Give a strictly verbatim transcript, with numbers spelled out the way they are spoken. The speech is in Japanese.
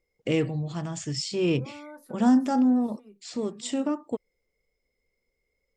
英語も話すし、わあ、素オラン晴らしダの、い。そう、中うん。学校